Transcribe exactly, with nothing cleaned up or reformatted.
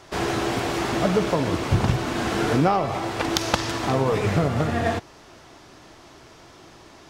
at the pommel. And now I work.